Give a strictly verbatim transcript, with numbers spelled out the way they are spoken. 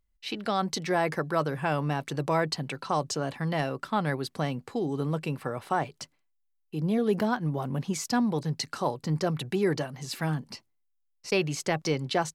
She'd gone to drag her brother home after the bartender called to let her know Connor was playing pool and looking for a fight. He'd nearly gotten one when he stumbled into Colt and dumped beer down his front. Sadie stepped in just